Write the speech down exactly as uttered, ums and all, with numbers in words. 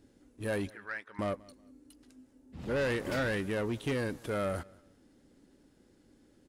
Yeah, you can rank them up. Alright, alright, yeah, we can't, uh...